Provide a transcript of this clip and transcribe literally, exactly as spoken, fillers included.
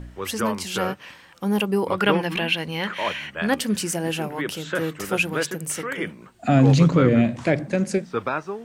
przyznać, że one robią ogromne wrażenie. Na czym ci zależało, kiedy tworzyłeś ten cykl? A, dziękuję. Tak, ten cykl